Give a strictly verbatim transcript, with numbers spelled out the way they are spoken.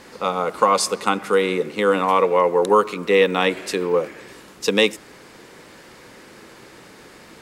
uh, across the country and here in Ottawa. We're working day and night to, uh, to make